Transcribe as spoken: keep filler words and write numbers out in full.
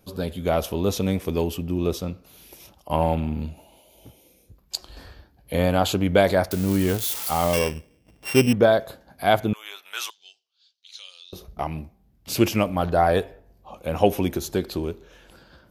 Thank you guys for listening, for those who do listen. Um, and I should be back after New Year's. I should be back after New Year's miserable because I'm switching up my diet and hopefully could stick to it.